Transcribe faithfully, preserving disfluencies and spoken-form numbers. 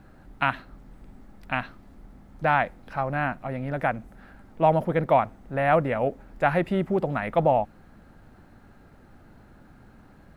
อ่ะอ่ะได้คราวหน้าเอาอย่างนี้แล้วกันลองมาคุยกันก่อนแล้วเดี๋ยวจะให้พี่พูดตรงไหนก็บอก